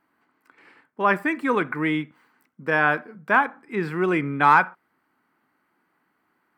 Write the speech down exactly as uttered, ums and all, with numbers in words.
Well, I think you'll agree that that is really not